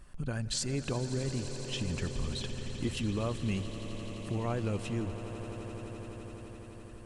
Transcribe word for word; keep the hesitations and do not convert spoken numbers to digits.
But I'm saved already, she interposed, if you love me, for I love you.